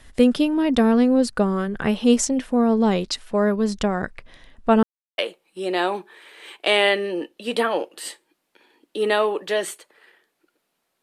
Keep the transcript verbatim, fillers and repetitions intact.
Thinking my darling was gone, I hastened for a light, for it was dark, but on you know, and you don't, you know, just